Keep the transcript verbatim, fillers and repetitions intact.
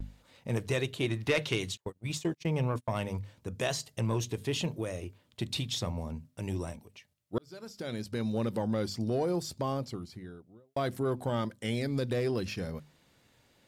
and have dedicated decades toward researching and refining the best and most efficient way to teach someone a new language. Rosetta Stone has been one of our most loyal sponsors here at Real Life, Real Crime and The Daily Show.